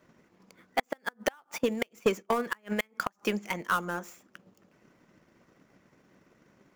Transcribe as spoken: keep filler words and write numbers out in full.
As an adult, he makes his own Iron Man costumes and armors.